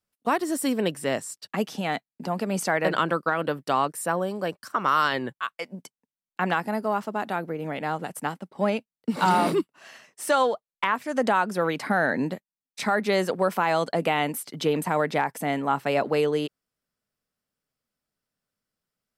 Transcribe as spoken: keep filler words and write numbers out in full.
Why does this even exist? I can't. Don't get me started. An underground of dog selling? Like, come on. I, I'm not going to go off about dog breeding right now. That's not the point. Um, so after the dogs were returned, charges were filed against James Howard Jackson, Lafayette Waley,